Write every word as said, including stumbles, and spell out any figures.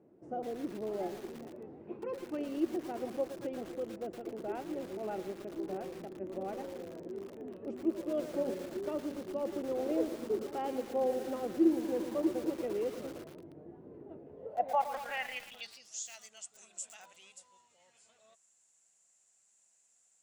Estava em Lisboa. Pronto, foi aí, passado um pouco saímos todos da faculdade, nem falarmos da faculdade, está para fora. Os professores, por causa do sol, punham um lenço de pano com nozinhos nas pontas da cabeça. A porta para a rede tinha sido fechada e nós pedimos para abrir.